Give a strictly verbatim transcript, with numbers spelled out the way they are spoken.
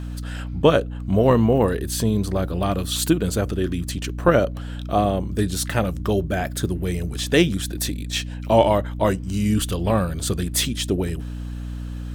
But more and more, it seems like a lot of students, after they leave teacher prep, um, they just kind of go back to the way in which they used to teach or, or, or used to learn. So they teach the way